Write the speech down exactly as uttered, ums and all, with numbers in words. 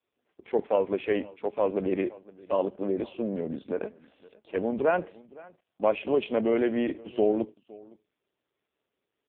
çok fazla şey, çok fazla veri, sağlıklı veri sunmuyor bizlere. Kevin Durant başlı başına böyle bir zorluk